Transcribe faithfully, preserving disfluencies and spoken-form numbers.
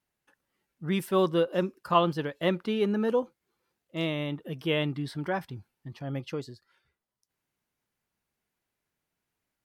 refill the em- columns that are empty in the middle, and again, do some drafting and try and make choices.